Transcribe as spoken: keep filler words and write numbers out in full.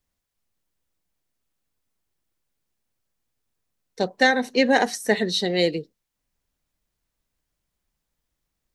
طب تعرف ايه بقى في الساحل الشمالي؟